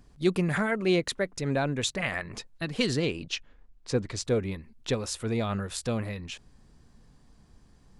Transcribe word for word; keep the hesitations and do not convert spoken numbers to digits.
You can hardly expect him to understand, at his age, said the custodian, jealous for the honor of Stonehenge.